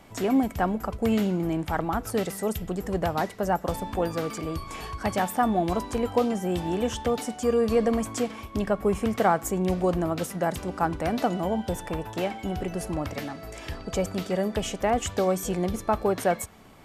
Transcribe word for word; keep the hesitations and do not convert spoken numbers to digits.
темы и к тому, какую именно информацию ресурс будет выдавать по запросу пользователей. Хотя в самом Ростелекоме заявили, что, цитирую «Ведомости», никакой фильтрации неугодного государству контента в новом поисковике не предусмотрено. Участники рынка считают, что сильно беспокоятся о